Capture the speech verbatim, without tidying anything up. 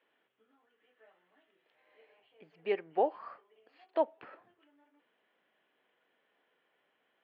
sberbox стоп